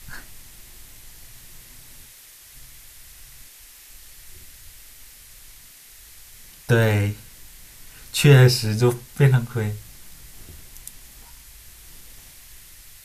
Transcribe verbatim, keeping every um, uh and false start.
对，确实就非常亏。